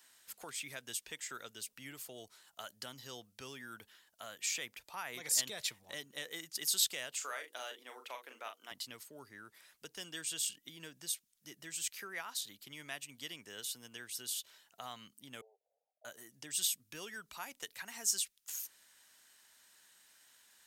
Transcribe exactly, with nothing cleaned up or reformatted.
Of course, you have this picture of this beautiful uh, Dunhill billiard uh, shaped pipe, like a and, sketch of one. And it's it's a sketch, right? Uh, you know, we're talking about nineteen oh four here. But then there's this, you know, this there's this curiosity. Can you imagine getting this? And then there's this, um, you know, uh, there's this billiard pipe that kind of has this